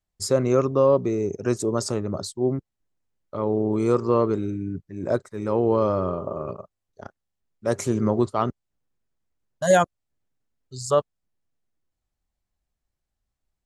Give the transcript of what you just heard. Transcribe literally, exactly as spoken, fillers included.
الإنسان يرضى برزقه مثلا اللي مقسوم، أو يرضى بال... بالأكل اللي هو يعني الأكل اللي موجود في عنده. لا يعني بالظبط.